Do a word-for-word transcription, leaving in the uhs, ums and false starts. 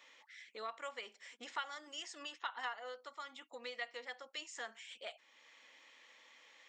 Eu aproveito. E falando nisso, me fa ah, eu tô falando de comida que eu já tô pensando, eh